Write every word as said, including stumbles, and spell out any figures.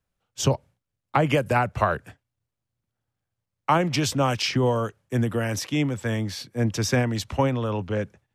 So I get that part. I'm just not sure in the grand scheme of things, and to Sammy's point a little bit,